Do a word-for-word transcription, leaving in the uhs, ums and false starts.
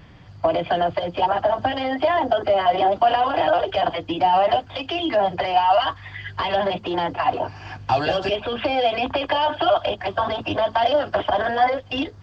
Por eso no se decía más transferencia, entonces había un colaborador que retiraba los cheques y los entregaba a los destinatarios. Hablaste... Lo que sucede en este caso es que esos destinatarios empezaron a decir